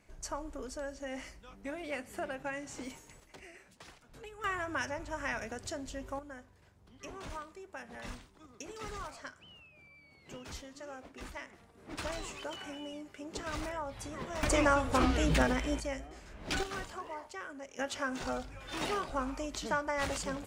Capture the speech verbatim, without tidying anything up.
冲突是不是？因为颜色的关系。另外呢，马战车还有一个政治功能，因为皇帝本人一定会到场主持这个比赛，所以许多平民平常没有机会见到皇帝表达意见，就会透过这样的一个场合，让皇帝知道大家的想